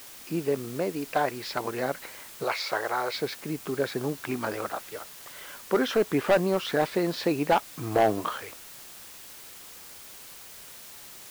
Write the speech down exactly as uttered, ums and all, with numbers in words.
y de meditar y saborear las Sagradas Escrituras en un clima de oración. Por eso Epifanio se hace enseguida monje.